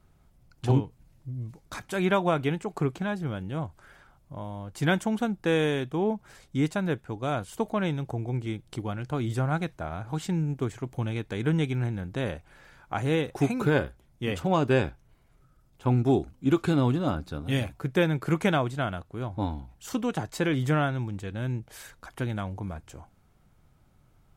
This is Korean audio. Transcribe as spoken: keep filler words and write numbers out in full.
뭐 갑자기라고 하기에는 좀 그렇긴 하지만요. 어, 지난 총선 때도 이해찬 대표가 수도권에 있는 공공기관을 더 이전하겠다, 혁신도시로 보내겠다 이런 얘기는 했는데 아예 국회, 행... 예. 청와대, 정부 이렇게 나오지는 않았잖아요. 예, 그때는 그렇게 나오지는 않았고요. 어. 수도 자체를 이전하는 문제는 갑자기 나온 건 맞죠.